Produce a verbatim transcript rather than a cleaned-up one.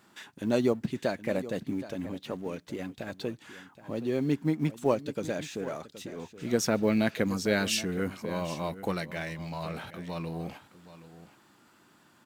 nagyobb hitelkeretet nyújtani, hogyha volt ilyen. Tehát, hogy, hogy mik, mik, mik voltak az első reakciók? Igazából nekem az első a, a kollégáimmal való